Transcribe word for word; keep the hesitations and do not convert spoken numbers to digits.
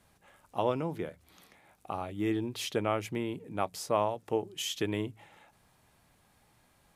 ale nově. A jeden čtenář mi napsal po čtení,